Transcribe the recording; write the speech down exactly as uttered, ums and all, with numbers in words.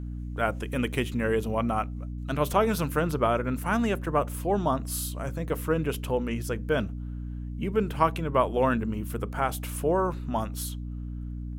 at the in the kitchen areas and whatnot. And I was talking to some friends about it, and finally, after about four months, I think a friend just told me, he's like, Ben, you've been talking about Lauren to me for the past four months,